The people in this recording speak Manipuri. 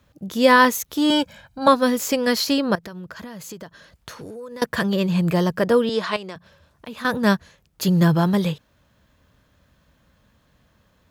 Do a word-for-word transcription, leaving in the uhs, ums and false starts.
ꯒ꯭ꯌꯥꯁꯀꯤ ꯃꯃꯜꯁꯤꯡ ꯑꯁꯤ ꯃꯇꯝ ꯈꯔ ꯑꯁꯤꯗ ꯊꯨꯅ ꯈꯪꯍꯦꯟ ꯍꯦꯟꯒꯠꯂꯛꯀꯗꯧꯔꯤ ꯍꯥꯏꯅ ꯑꯩꯍꯥꯛꯅ ꯆꯤꯡꯅꯕ ꯑꯃ ꯂꯩ ꯫